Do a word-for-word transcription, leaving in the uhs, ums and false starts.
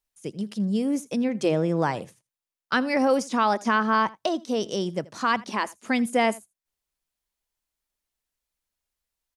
that you can use in your daily life. I'm your host, Hala Taha, aka the Podcast Princess.